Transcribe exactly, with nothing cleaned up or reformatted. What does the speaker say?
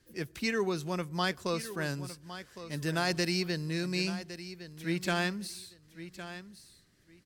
If Peter was one of my close friends and denied that he even knew me three times, three times,